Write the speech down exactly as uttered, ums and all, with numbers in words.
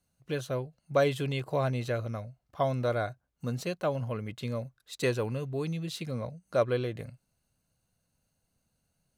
वर्कप्लेसआव बायजोनि खहानि जाहोनाव फाउन्डारआ मोनसे टाउन हल मिटिंआव स्टेजआवनो बयनिबो सिगाङाव गाबलायलायदों।